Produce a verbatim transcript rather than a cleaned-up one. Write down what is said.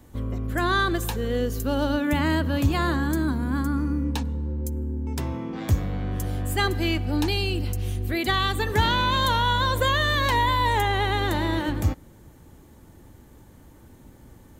Their promises forever young. Some people need three dozen roses.